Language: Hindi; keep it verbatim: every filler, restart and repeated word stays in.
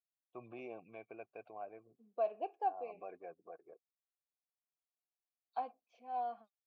तुम भी मेरे को लगता है तुम्हारे भी बरगद का हाँ, पेड़? बरगद, बरगद। अच्छा।